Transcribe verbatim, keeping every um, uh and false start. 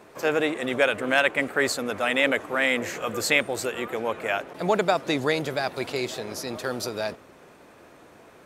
And you've got a dramatic increase in the dynamic range of the samples that you can look at. And what about the range of applications in terms of that?